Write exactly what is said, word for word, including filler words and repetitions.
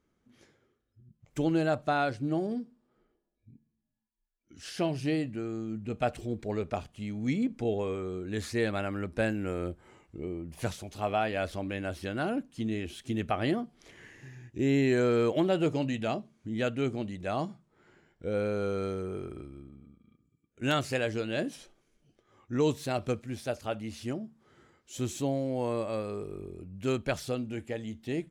Tourner la page, non. Changer de, de patron pour le parti, oui, pour euh, laisser à Mme Le Pen euh, euh, faire son travail à l'Assemblée nationale, qui n'est, ce qui n'est pas rien. Et euh, on a deux candidats. Il y a deux candidats. Euh, l'un, c'est la jeunesse. L'autre, c'est un peu plus la tradition. Ce sont euh, deux personnes de qualité